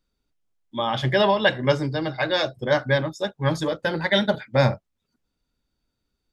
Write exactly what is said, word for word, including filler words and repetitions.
ما عشان كده بقول لك لازم تعمل حاجه تريح بيها نفسك وفي نفس الوقت تعمل حاجه اللي انت بتحبها.